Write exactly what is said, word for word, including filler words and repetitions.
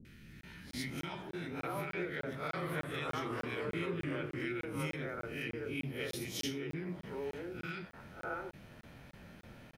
Investitionen